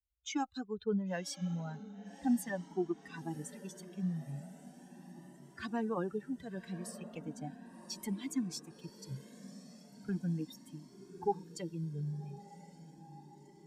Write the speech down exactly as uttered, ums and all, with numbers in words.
취업하고 돈을 열심히 모아 탐스런 고급 가발을 사기 시작했는데 가발로 얼굴 흉터를 가릴 수 있게 되자 짙은 화장을 시작했죠. 붉은 립스틱, 고혹적인 눈매.